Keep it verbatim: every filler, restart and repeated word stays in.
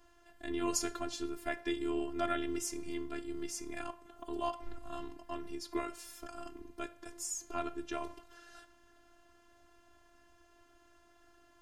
And you're also conscious of the fact that you're not only missing him, but you're missing out a lot um, on his growth. Um, but that's part of the job.